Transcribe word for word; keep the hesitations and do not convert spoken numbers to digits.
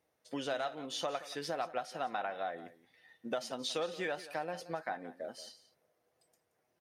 Disposarà d'un sol accés a la plaça de Maragall, d'ascensors i d'escales mecàniques.